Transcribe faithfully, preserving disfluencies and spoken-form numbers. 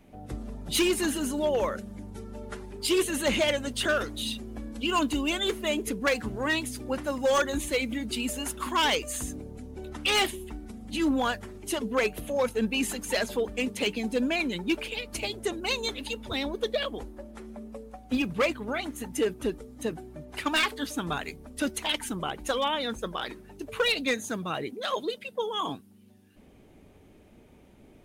Jesus is Lord. Jesus is the head of the church. You don't do anything to break ranks with the Lord and Savior Jesus Christ. If you want to break forth and be successful in taking dominion, you can't take dominion if you're playing with the devil. You break ranks to, to, to come after somebody, to attack somebody, to lie on somebody, to pray against somebody. No, leave people alone.